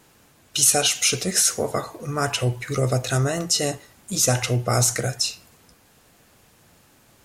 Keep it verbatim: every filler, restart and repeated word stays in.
"Pisarz przy tych słowach umaczał pióro w atramencie i zaczął bazgrać."